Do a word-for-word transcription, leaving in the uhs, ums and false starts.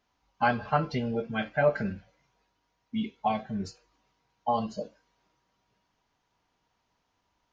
"I'm hunting with my falcon," the alchemist answered.